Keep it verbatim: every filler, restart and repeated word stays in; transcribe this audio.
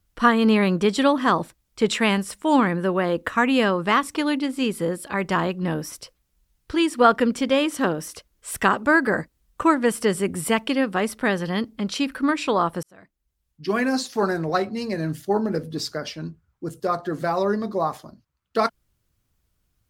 pioneering digital health to transform the way cardiovascular diseases are diagnosed. Please welcome today's host, Scott Berger, CorVista's Executive Vice President and Chief Commercial Officer. Join us for an enlightening and informative discussion with Doctor Valerie McLaughlin.